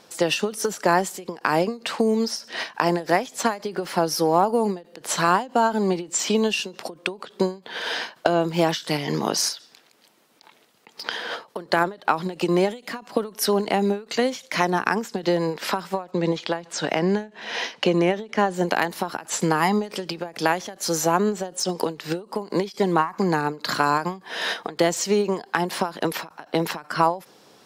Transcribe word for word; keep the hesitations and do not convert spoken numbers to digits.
der Schutz des geistigen Eigentums, eine rechtzeitige Versorgung mit bezahlbaren medizinischen Produkten äh, herstellen muss. Und damit auch eine Generika-Produktion ermöglicht. Keine Angst, mit den Fachworten bin ich gleich zu Ende. Generika sind einfach Arzneimittel, die bei gleicher Zusammensetzung und Wirkung nicht den Markennamen tragen und deswegen einfach im, Ver- im Verkauf